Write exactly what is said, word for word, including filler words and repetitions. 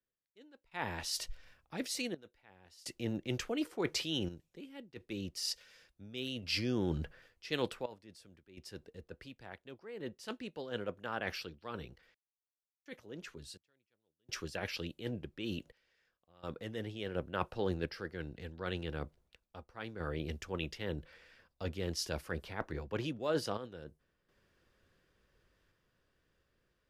In the past, I've seen in the past, in, in twenty fourteen, they had debates May, June. Channel twelve did some debates at, at the P PAC. Now, granted, some people ended up not actually running. Patrick Lynch was, Attorney General Lynch was actually in debate, um, and then he ended up not pulling the trigger and, and running in a, a primary in twenty ten against uh, Frank Caprio. But he was on the